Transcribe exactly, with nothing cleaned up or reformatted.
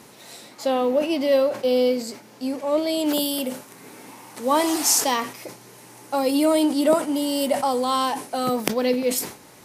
So what you do is you only need one stack, or you only, you don't need a lot of whatever you're